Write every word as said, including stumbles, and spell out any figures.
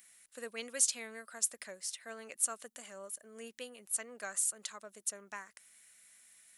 for the wind was tearing across the coast, hurling itself at the hills, and leaping in sudden gusts on top of its own back.